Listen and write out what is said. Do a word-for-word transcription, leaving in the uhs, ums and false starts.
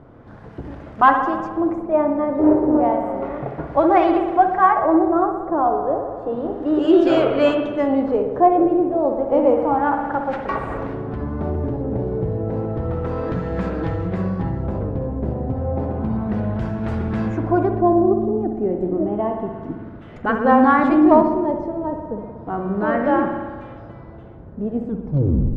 Bahçeye çıkmak isteyenler buyursun gelsin. Ona Elif bakar, onun az kaldı şeyi. Bir İyice şey, renk dönecek. Karamelize olacak. Evet. Sonra kapatırız. Şu koca tombulu kim yapıyor acaba? Merak ettim. Bak bunlar bir olsun, açılmasın. Bak bunlar da birisi